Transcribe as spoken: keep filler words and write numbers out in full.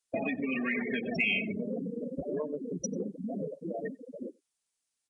Coming from the ring fifteen.